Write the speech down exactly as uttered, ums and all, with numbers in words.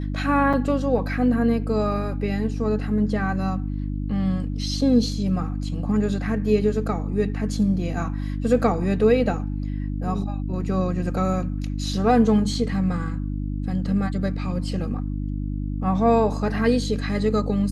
他就是我看他那个别人说的他们家的，嗯，信息嘛，情况就是他爹就是搞乐，他亲爹啊，就是搞乐队的，然后嗯就就这个始乱终弃他妈，反正他妈就被抛弃了嘛，然后和他一起开这个公司。